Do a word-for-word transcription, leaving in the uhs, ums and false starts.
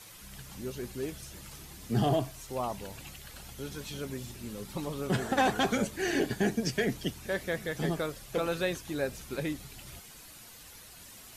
Już Eclipse? No. Słabo. Życzę ci, żebyś zginął, to może wygrać. Dzięki. Hehehe, he, he, he. Koleżeński let's play.